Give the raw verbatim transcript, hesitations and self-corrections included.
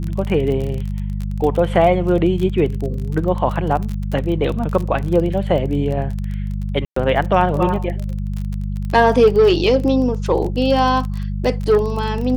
có thể để cột cho xe vừa đi di chuyển cũng đừng có khó khăn lắm, tại vì nếu mà cầm quá nhiều thì nó sẽ bị uh, ảnh hưởng tới an toàn của mình nữa kìa. À, thì gửi cho mình một số cái uh, vật dụng mà mình